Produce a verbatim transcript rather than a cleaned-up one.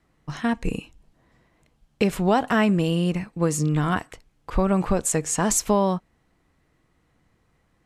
happy. If what I made was not quote unquote successful,